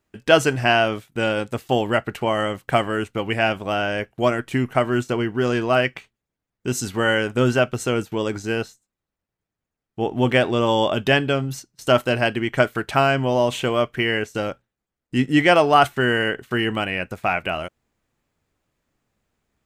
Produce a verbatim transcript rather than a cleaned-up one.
It doesn't have the, the full repertoire of covers, but we have like one or two covers that we really like. This is where those episodes will exist. We'll, we'll get little addendums, stuff that had to be cut for time will all show up here. So you, you get a lot for, for your money at the five dollars.